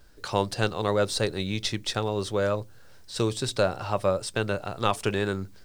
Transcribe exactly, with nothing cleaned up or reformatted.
content on our website and a YouTube channel as well. So it's just to have a spend a, an afternoon and